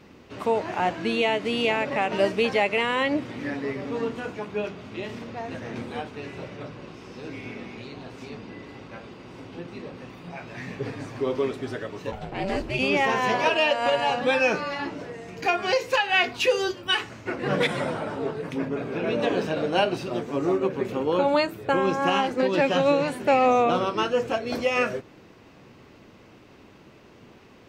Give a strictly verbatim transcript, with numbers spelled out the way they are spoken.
A día a día, Carlos Villagrán. ¿Cómo estás, campeón? Bien. Juega con los pies acá, por favor. Buenos días. Señores, buenas, buenas. ¿Cómo está la chusma? Permítame saludarlos uno por uno, por favor. ¿Cómo estás? ¿Cómo estás? ¿Cómo Mucho estás? gusto. La mamá de esta niña.